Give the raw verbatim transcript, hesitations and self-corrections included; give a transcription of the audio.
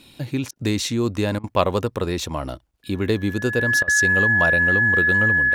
Hills ദേശീയോദ്യാനം പർവതപ്രദേശമാണ്, ഇവിടെ വിവിധതരം സസ്യങ്ങളും മരങ്ങളും മൃഗങ്ങളുമുണ്ട്.